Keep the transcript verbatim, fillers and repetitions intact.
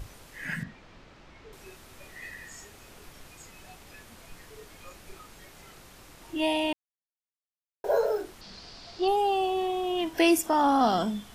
Yay! Yay! Baseball!